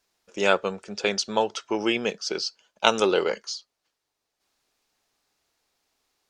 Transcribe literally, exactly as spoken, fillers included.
The album contains multiple remixes and the lyrics.